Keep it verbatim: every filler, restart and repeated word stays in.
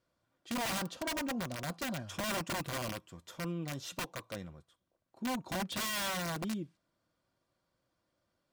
지금 한 천억 원 정도 남았잖아요. 천억 원 좀 더 남았죠. 천 한 십억 가까이 남았죠. 그 검찰이